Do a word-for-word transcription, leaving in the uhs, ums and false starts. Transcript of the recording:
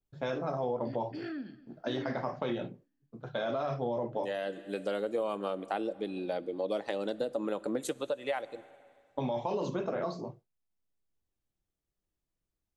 تخيلها هو رباها. اي حاجه حرفيا تخيلها هو رباها. يعني للدرجه دي هو ما- متعلق بال- بموضوع الحيوانات ده؟ طب ما لو كملش في بيطري ليه على كده؟ هو خلص بيطري اصلا.